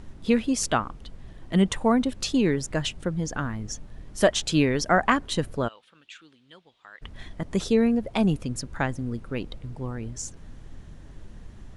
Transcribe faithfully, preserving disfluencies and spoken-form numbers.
Here he stopped, and a torrent of tears gushed from his eyes. Such tears are apt to flow from a truly noble heart at the hearing of anything surprisingly great and glorious.